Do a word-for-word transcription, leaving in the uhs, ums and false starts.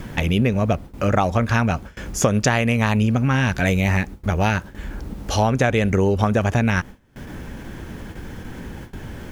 ไอ้นิดนึงว่าแบบเราค่อนข้างแบบสนใจในงานนี้มากๆอะไรเงี้ยฮะแบบว่าพร้อมจะเรียนรู้พร้อมจะพัฒนา